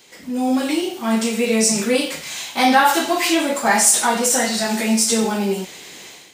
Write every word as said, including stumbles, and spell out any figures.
Normally I do videos in Greek, and after popular request I decided I'm going to do one in English.